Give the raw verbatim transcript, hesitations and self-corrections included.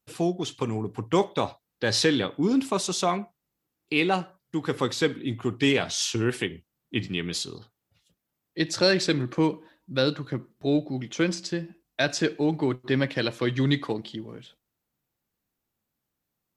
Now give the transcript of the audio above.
fokus på nogle produkter, der sælger uden for sæson, eller du kan for eksempel inkludere surfing i din hjemmeside. Et tredje eksempel på, hvad du kan bruge Google Trends til, er til at undgå det, man kalder for unicorn keyword.